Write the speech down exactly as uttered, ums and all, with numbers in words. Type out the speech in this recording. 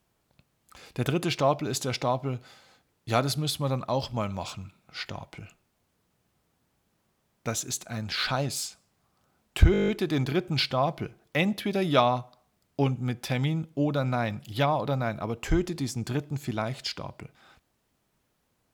Der dritte Stapel ist der Stapel, ja, das müssen wir dann auch mal machen, Stapel. Das ist ein Scheiß. Töte den dritten Stapel. Entweder ja und mit Termin oder nein. Ja oder nein, aber töte diesen dritten Vielleicht-Stapel.